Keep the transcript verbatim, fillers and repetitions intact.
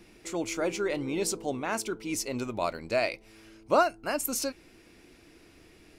cultural treasure and municipal masterpiece into the modern day. But that's the